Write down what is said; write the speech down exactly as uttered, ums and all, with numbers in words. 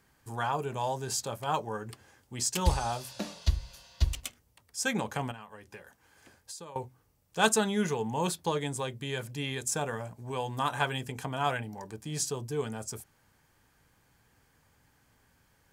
routed all this stuff outward, we still have signal coming out right there. So that's unusual. Most plugins like B F D, et cetera, will not have anything coming out anymore, but these still do, and that's a